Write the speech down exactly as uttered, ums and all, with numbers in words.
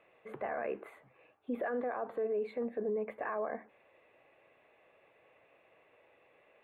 Steroids. He's under observation for the next hour.